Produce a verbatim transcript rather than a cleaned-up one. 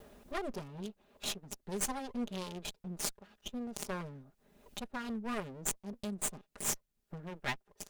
One day, she was busily engaged in scratching the soil to find worms and insects for her breakfast.